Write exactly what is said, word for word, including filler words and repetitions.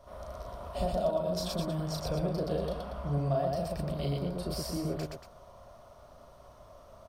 Had our instruments permitted it, we might have been able to see which